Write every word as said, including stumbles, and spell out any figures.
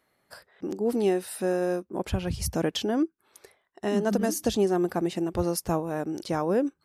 głównie w obszarze historycznym. Natomiast mhm. też nie zamykamy się na pozostałe działy.